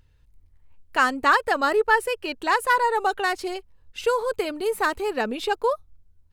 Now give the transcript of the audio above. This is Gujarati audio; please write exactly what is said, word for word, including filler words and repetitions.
કાંતા, તમારી પાસે કેટલાં સારાં રમકડાં છે. શું હું તેમની સાથે રમી શકું?